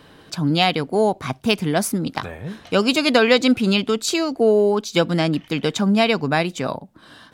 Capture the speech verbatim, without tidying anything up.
정리하려고 밭에 들렀습니다. 네. 여기저기 널려진 비닐도 치우고 지저분한 잎들도 정리하려고 말이죠.